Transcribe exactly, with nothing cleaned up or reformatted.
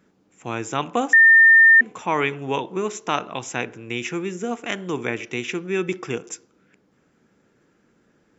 For example, coring work will start outside the nature reserve and no vegetation will be cleared.